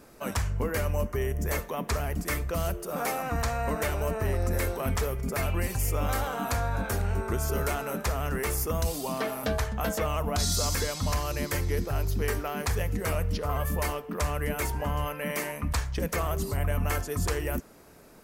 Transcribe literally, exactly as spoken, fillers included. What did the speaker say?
Uremo pete kwa bright inkata. Uremo pete kwa Doctor Risa. Restaurant and Risa. As I rise up the morning, make it thanks for life. Thank you, Jah, for glorious morning. She touch me, them Nazis say yes.